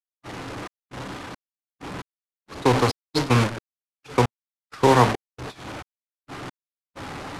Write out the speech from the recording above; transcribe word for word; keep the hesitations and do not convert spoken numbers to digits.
кто-то создан, чтобы хорошо работать.